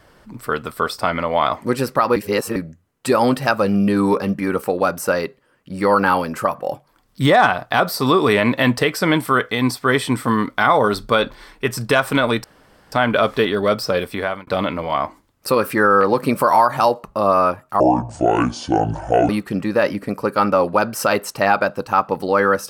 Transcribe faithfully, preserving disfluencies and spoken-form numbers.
for the first time in a while. Which is probably if you don't have a new and beautiful website, you're now in trouble. Yeah, absolutely. And and take some infor- inspiration from ours, but it's definitely time to update your website if you haven't done it in a while. So if you're looking for our help, uh, our advice on how you can do that, you can click on the websites tab at the top of lawyerist